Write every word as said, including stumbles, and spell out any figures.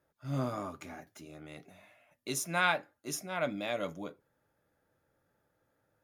Oh, god damn it. It's not it's not a matter of what